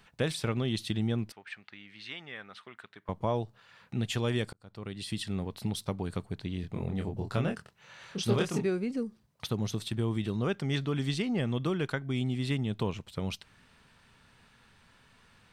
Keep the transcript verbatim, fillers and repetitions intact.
Дальше все равно есть элемент, в общем-то, и везения, насколько ты попал на человека, который действительно вот, ну, с тобой какой-то есть, у него был коннект. Что-то этом... в тебе увидел? Что он что-то в тебе увидел. Но в этом есть доля везения, но доля как бы и невезения тоже, потому что